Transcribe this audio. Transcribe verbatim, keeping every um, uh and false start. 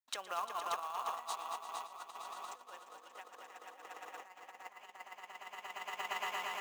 Trong đó